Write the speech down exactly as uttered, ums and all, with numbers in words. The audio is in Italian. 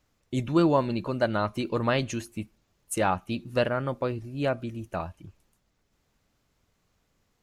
I due uomini condannati, ormai giustiziati, verranno poi riabilitati.